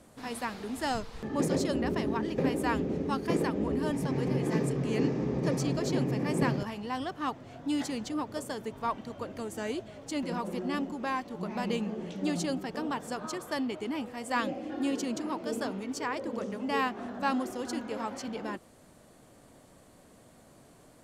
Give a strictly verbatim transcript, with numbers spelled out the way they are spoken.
Khai giảng đúng giờ, một số trường đã phải hoãn lịch khai giảng hoặc khai giảng muộn hơn so với thời gian dự kiến. Thậm chí có trường phải khai giảng ở hành lang lớp học như trường Trung học cơ sở Dịch Vọng thuộc quận Cầu Giấy, trường Tiểu học Việt Nam Cuba thuộc quận Ba Đình. Nhiều trường phải căng bạt rộng trước sân để tiến hành khai giảng như trường Trung học cơ sở Nguyễn Trãi thuộc quận Đống Đa và một số trường tiểu học trên địa bàn.